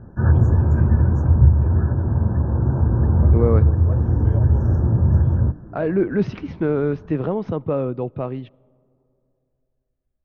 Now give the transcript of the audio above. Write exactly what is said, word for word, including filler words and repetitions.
Ouais, ouais. Ah, le, le cyclisme, euh, c'était vraiment sympa euh, dans Paris.